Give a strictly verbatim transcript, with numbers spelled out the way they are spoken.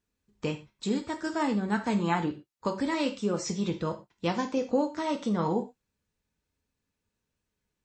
で、住宅街の中にある小倉駅を過ぎると、やがて高架駅の大